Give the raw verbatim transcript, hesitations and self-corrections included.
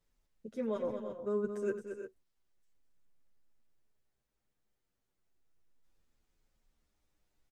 生き物、動物。